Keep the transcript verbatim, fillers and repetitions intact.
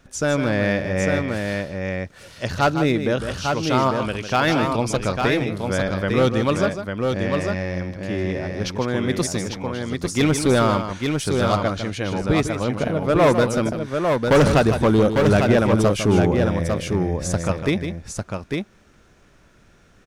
בעצם אחד מבערך שלושה אמריקאים לתרום סכרתי, והם לא יודעים על זה, והם לא יודעים על זה, כי יש כל מיני מיתוסים, יש כל מיני מיתוסים, גיל מסוים, שזה רק אנשים שהם אוביסט, דברים כאלה, ולא, בעצם, כל אחד יכול להגיע למצב שהוא סכרתי, סכרתי.